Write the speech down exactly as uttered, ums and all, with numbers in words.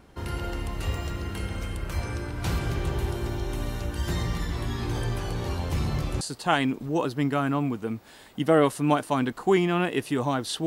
Ascertain what has been going on with them. You very often might find a queen on it if your hive's swarming.